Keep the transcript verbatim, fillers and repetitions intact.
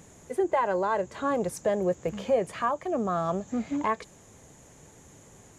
Isn't that a lot of time to spend with the kids? How can a mom mm-hmm. act